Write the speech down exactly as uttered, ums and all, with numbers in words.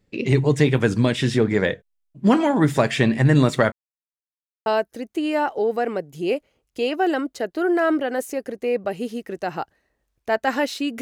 It will take up as much as you'll give it. One more reflection, and then let's wrap. तृतीय over मध्ये केवलं चतुर्णां रनस्य कृते बहिः कृतः, ततः शीघ्रं